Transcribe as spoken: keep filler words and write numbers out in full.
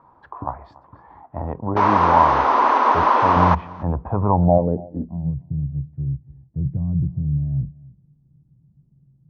Christ. And it really was the change and the pivotal moment in all of human history that God became man.